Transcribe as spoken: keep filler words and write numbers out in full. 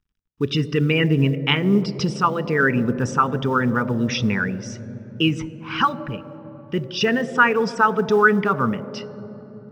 which is demanding an end to solidarity with the Salvadoran revolutionaries, is helping the genocidal Salvadoran government